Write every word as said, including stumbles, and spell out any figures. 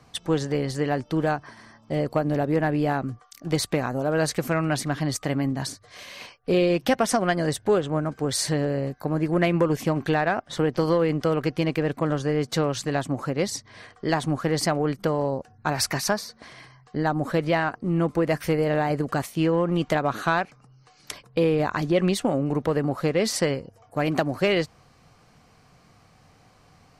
después desde la altura eh, cuando el avión había despegado. La verdad es que fueron unas imágenes tremendas. Eh, ¿Qué ha pasado un año después? Bueno, pues eh, como digo, una involución clara, sobre todo en todo lo que tiene que ver con los derechos de las mujeres. Las mujeres se han vuelto a las casas. La mujer ya no puede acceder a la educación ni trabajar. Eh, ayer mismo un grupo de mujeres, eh, cuarenta mujeres,